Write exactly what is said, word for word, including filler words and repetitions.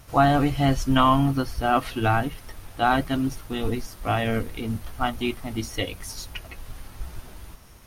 While it has known the shelf life, the items will expire in twenty twenty-six.